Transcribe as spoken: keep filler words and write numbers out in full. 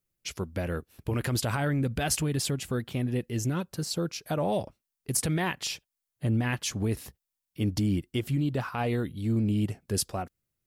for better. But when it comes to hiring, the best way to search for a candidate is not to search at all. It's to match and match with Indeed. If you need to hire, you need this platform.